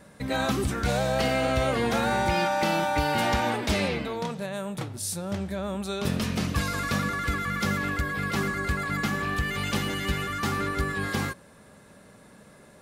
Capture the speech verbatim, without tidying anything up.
Comes to run, ain't going down till the sun comes up.